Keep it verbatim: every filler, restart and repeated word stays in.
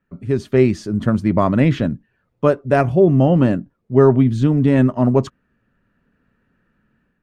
his face in terms of the abomination. But that whole moment where we've zoomed in on what's